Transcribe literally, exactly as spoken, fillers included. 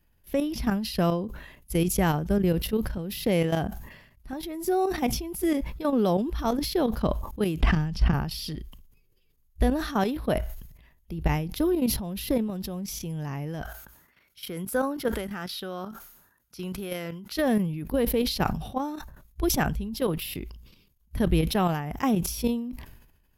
非常熟，嘴角都流出口水了。唐玄宗还亲自用龙袍的袖口为他擦拭。等了好一会，李白终于从睡梦中醒来了。玄宗就对他说：今天朕与贵妃赏花，不想听旧曲，特别召来爱卿